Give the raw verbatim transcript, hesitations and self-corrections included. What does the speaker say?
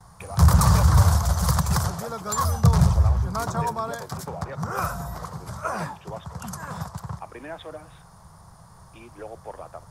Tranquilo, estás durmiendo. Nada, chavo, vale. Chubascos a primeras horas y luego por la tarde.